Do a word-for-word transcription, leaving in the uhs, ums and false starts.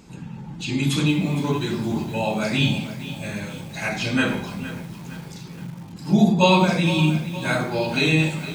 که میتونیم اون رو به روح باوری ترجمه بکنیم. روح باوری در واقع